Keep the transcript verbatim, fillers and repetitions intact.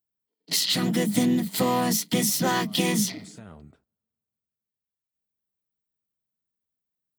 Stronger than the force, this lock is sound.